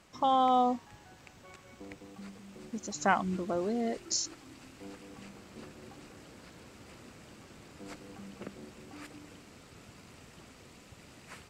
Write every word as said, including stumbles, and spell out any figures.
car. There's a fountain below it.